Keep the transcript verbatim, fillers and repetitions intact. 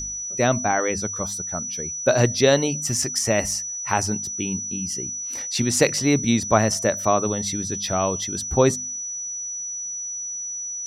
down barriers across the country. But her journey to success hasn't been easy. She was sexually abused by her stepfather when she was a child. She was poisoned